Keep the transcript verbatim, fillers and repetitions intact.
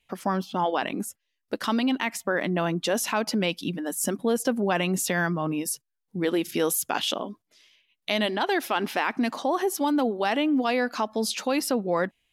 perform small weddings, becoming an expert and knowing just how to make even the simplest of wedding ceremonies really feels special. And another fun fact, Nicole has won the Wedding Wire Couples Choice Award